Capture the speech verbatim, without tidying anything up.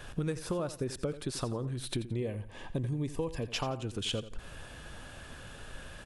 When they saw us, they spoke to someone who stood near, and whom we thought had charge of the ship.